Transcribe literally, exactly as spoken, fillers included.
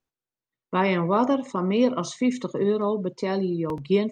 By in oarder fan mear as fyftich euro betelje jo gjin